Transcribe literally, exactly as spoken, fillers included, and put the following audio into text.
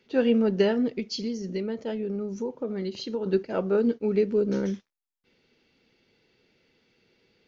La poterie moderne utilise des matériaux nouveaux comme les fibres de carbone ou l'ébonol.